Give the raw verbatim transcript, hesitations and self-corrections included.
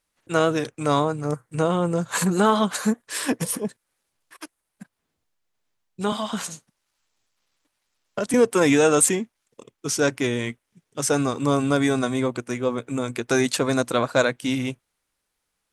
No, de, no, no, no, no, no, no, a ti no te han ayudado así. O sea que, o sea, no, no, no ha habido un amigo que te digo, no, que te ha dicho ven a trabajar aquí.